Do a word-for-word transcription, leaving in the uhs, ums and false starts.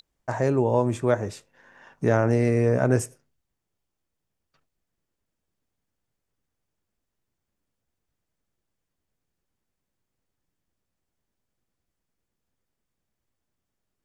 حلو، اه مش وحش يعني. انا س...